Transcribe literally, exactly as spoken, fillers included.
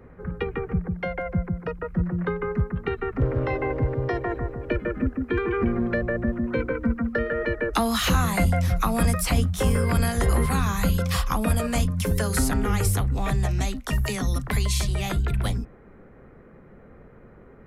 Oh hi, I wanna take you on a little ride. I wanna make you feel so nice. I wanna make you feel appreciated when